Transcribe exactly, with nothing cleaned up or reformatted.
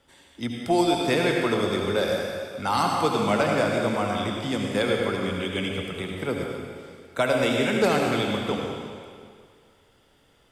இப்போது தேவைப்படுவதை விட நாற்பது மடங்கு அதிகமான லித்தியம் தேவைப்படும் என்று கணிக்கப்பட்டிருக்கிறது. கடந்த இரண்டு ஆண்டுகளில் மட்டும்